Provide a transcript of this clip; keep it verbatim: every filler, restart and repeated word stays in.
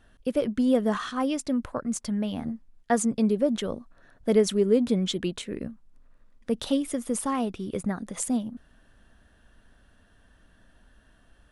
If it be of the highest importance to man, as an individual, that his religion should be true, the case of society is not the same.